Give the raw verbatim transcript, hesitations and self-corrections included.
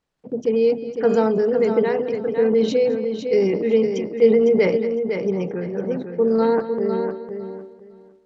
Niteliği kazandığını ve birer teknoloji, eee, ürettiklerini de yine görüyoruz. Bununla, eee